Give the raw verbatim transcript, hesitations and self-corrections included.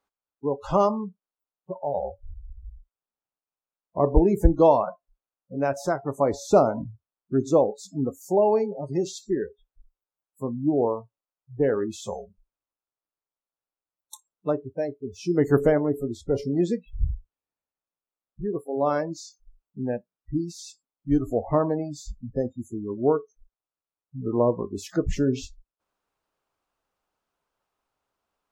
will come to all. Our belief in God and that sacrificed Son results in the flowing of His Spirit from your very soul. I'd like to thank the Shoemaker family for the special music. Beautiful lines in that piece, beautiful harmonies, and thank you for your work, your love of the Scriptures.